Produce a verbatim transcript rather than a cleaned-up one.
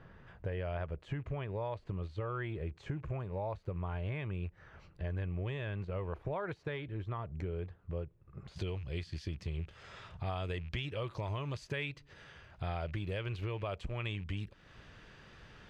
They uh, have a two-point loss to Missouri, a two-point loss to Miami, and then wins over Florida State, who's not good, but still A C C team. Uh, they beat Oklahoma State, uh, beat Evansville by twenty, beat